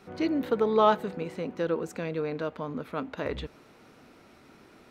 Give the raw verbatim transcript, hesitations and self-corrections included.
Didn't for the life of me think that it was going to end up on the front page.